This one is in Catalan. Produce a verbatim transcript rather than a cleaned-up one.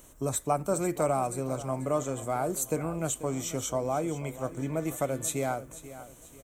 Les plantes litorals i les nombroses valls tenen una exposició solar i un microclima diferenciat.